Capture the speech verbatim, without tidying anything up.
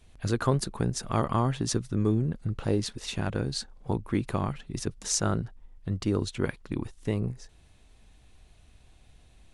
As a consequence, our art is of the moon and plays with shadows, while Greek art is of the sun and deals directly with things.